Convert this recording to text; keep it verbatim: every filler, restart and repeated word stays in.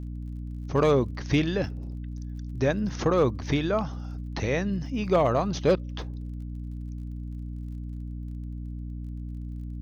Fløgfille. Den fløgfilla, ten i galan støtt.